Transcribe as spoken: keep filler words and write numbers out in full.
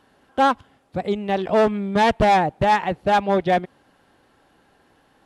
فإن الأمة تأثم جميعا.